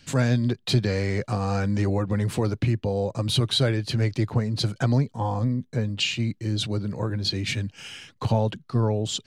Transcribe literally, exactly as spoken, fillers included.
friend today on the award-winning For the People. I'm so excited to make the acquaintance of Emily Ong, and she is with an organization called Girls